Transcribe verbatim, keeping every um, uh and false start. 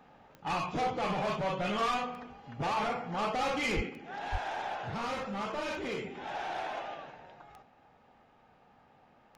आप सबका बहुत बहुत धन्यवाद। भारत माता की, भारत माता की।